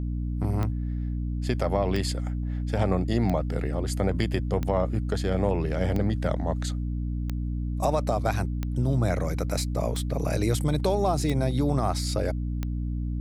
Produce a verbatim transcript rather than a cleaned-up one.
Mm-hmm. Sitä vaan lisää. Sehän on immateriaalista. Ne bitit on vaan ykkösiä ja nollia. Eihän ne mitään maksa. Avataan vähän numeroita tästä taustalla. Eli jos me nyt ollaan siinä junassa ja